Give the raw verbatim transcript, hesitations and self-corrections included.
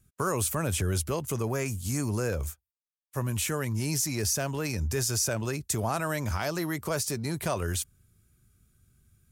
Burrow's furniture is built for the way you live. From ensuring easy assembly and disassembly to honoring highly requested new colors,